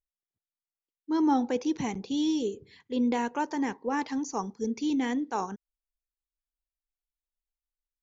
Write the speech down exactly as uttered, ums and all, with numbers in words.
เมื่อมองไปที่แผนที่ ลินดาก็ตระหนักว่าทั้งสองพื้นที่นั้นต่อ